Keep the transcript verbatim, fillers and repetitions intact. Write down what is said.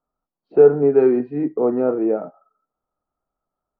Zer nire bizi oinarria.